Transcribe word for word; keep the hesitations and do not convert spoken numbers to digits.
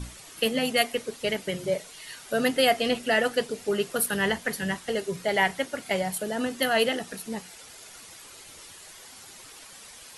¿Qué es la idea que tú quieres vender? Obviamente ya tienes claro que tu público son a las personas que les gusta el arte, porque allá solamente va a ir a las personas